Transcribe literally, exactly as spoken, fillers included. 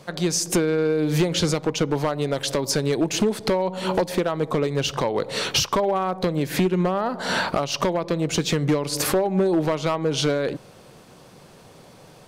Jak jest większe zapotrzebowanie na kształcenie uczniów, to otwieramy kolejne szkoły. Szkoła to nie firma, a szkoła to nie przedsiębiorstwo. My uważamy, że